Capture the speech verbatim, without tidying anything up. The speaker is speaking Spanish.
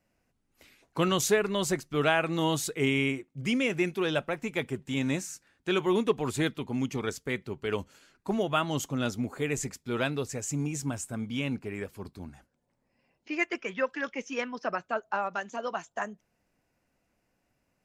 Conocernos, explorarnos. Eh, dime, dentro de la práctica que tienes, te lo pregunto, por cierto, con mucho respeto, pero ¿cómo vamos con las mujeres explorándose a sí mismas también, querida Fortuna? Fíjate que yo creo que sí hemos avanzado bastante.